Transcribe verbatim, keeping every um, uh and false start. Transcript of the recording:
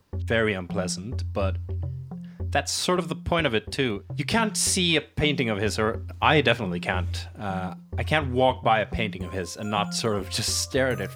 very unpleasant, but that's sort of the point of it too. You can't see a painting of his, or I definitely can't. Uh, I can't walk by a painting of his and not sort of just stare at it